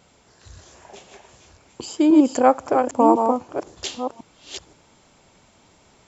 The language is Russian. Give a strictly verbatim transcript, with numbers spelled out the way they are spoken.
синий трактор папа